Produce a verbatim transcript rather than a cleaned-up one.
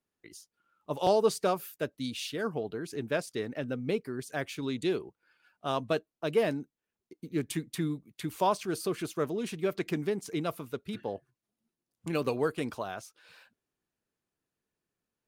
of all the stuff that the shareholders invest in and the makers actually do. Uh, but again, you know, to to to foster a socialist revolution, you have to convince enough of the people, you know, the working class,